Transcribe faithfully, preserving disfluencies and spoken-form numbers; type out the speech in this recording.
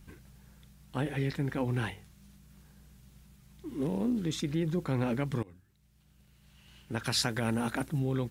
ay ayatan ka unay. No, desidido ka nga ag-abroad. Nakasagana ak at mulong